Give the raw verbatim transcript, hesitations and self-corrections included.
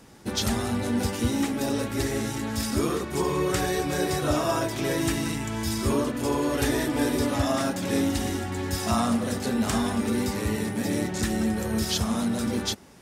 जान नकी मिल गई गुरपुरे मेरी राख लई गुरपुरे मेरी राख लई अमृत नाम लिए में जीनो जान